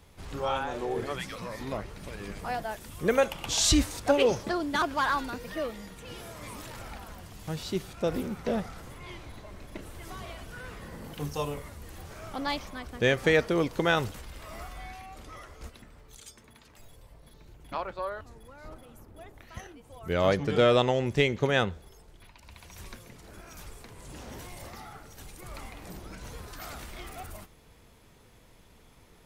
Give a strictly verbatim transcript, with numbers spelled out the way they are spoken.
Nej, ja, jag dör. Nej men, skifta då! Jag blir stunnad varannan sekund. Han skiftade inte. Ultar du? Oh, nice, nice, nice. Det är en fet ult, kom igen. Ja, det sa du. Vi har inte dödat någonting, kom igen.